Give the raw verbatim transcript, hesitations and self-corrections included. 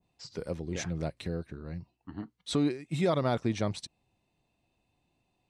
It's the evolution yeah. of that character, right? Mm-hmm. So he automatically jumps to